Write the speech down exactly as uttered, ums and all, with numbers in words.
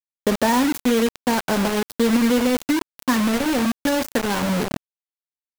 The band's lyrics are about human relations, family, and her surroundings.